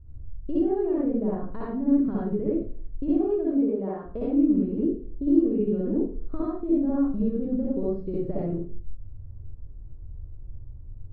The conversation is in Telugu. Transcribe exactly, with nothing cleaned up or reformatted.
ఇరవై ఆరేళ్ల అద్నాన్ హాజిరెడ్, ఇరవై తొమ్మిదేళ్ల ఎమిన్ మిల్లీ ఈ వీడియోను హాస్యంగా యూట్యూబ్లో పోస్ట్ చేశారు.